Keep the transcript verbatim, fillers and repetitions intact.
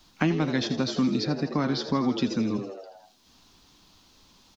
Hainbat gaixotasun izateko arriskua gutxitzen du.